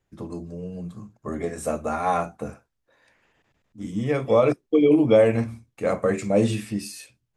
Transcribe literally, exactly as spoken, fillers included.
todo mundo, organizar data. E agora escolher o lugar, né? Que é a parte mais difícil.